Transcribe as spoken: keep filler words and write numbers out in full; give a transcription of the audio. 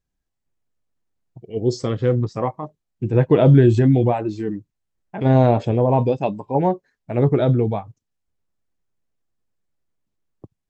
بص انا شايف بصراحه انت تاكل قبل الجيم وبعد الجيم. انا عشان انا بلعب دلوقتي على الضخامه، انا باكل قبل وبعد.